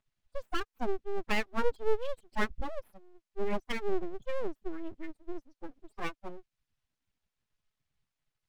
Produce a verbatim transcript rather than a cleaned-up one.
Just thought something about watching YouTube documents, and when I started doing this morning, trying to use this one for something.